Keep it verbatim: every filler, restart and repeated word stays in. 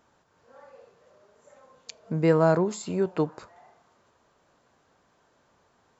беларусь ютуб